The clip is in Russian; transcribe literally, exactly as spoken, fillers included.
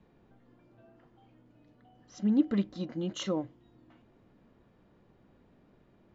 смени прикид ниче